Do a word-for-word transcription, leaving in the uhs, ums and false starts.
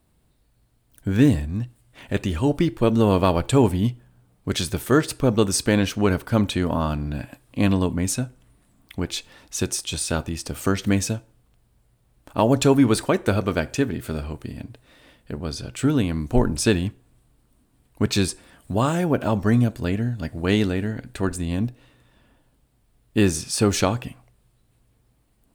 Then, at the Hopi Pueblo of Awatovi, which is the first pueblo the Spanish would have come to on Antelope Mesa, which sits just southeast of First Mesa, Awatovi was quite the hub of activity for the Hopi, and it was a truly important city, which is why what I'll bring up later, like way later, towards the end, is so shocking.